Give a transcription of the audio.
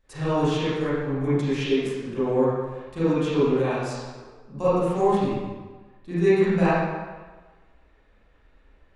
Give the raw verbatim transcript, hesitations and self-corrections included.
Tell the shipwreck when winter shakes the door, till the children ask, but the forty, did they come back?